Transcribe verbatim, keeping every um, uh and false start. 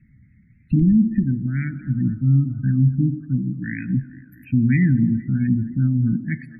Due to the lack of a bug bounty program, Joanne decided to sell her X